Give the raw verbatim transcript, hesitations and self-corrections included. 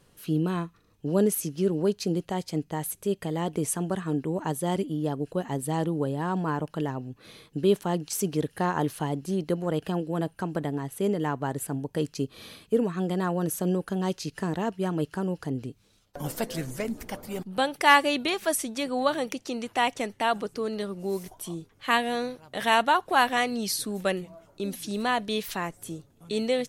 fima wani sigir waicin da ta canta su te kala da sambar hando a zari iya gukwai a zari waya maro kalabu be fa sigirka alfadi da borai kan gona kan bada nga sai na labari sambu kai ce irin hangana wani sanno kan aci kan Rabia mai Kano kande. En fait, le vingt-quatrième bankarai be fa sigir waran kikin da ta canta bato nirgogti haran raba kwarani suban in fima be fati inir